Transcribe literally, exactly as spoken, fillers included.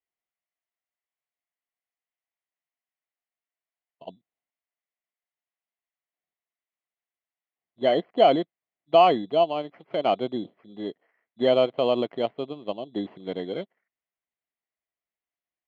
Ya, eski hâli daha iyiydi ama, hani, çok fena da değil. Şimdi diğer haritalarla kıyasladığım zaman değişimlere göre